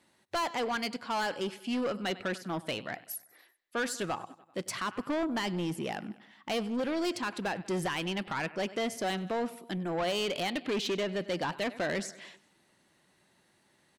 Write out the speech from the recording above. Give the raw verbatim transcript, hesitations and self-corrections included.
but I wanted to call out a few of my personal favorites. First of all, the topical magnesium. I have literally talked about designing a product like this, so I'm both annoyed and appreciative that they got there first.